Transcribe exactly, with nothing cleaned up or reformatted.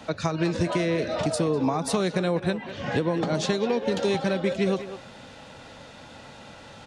খালবিল থেকে কিছু মাছও এখানে ওঠেন এবং সেগুলো কিন্তু এখানে বিক্রি হচ্ছে।